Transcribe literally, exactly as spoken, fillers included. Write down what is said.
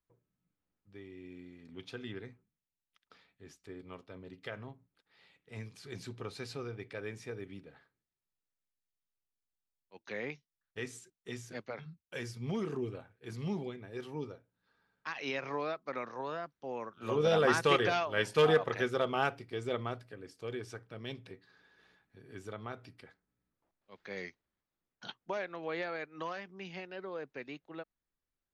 de lucha libre, este norteamericano, en su, en su proceso de decadencia de vida. Ok. Es, es, Eh, pero- es muy ruda, es muy buena, es ruda. ah, y es ruda, pero ruda por lo Ruda la historia, dramática. la o- historia ah, ok, porque es dramática, es dramática la historia, exactamente, es dramática. ok. Bueno, voy a ver, no es mi género de película,